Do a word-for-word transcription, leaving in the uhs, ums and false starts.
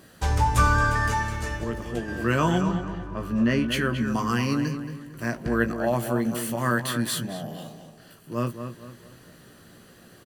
Were the whole realm of nature mine, that were an offering far too small. Love